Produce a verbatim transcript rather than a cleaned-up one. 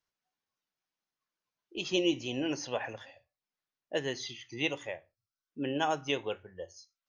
I tin i d-yennan ṣṣbaḥ lxir, ad as-yefk di lxir, mennaɣ ad d-yagar fell-as.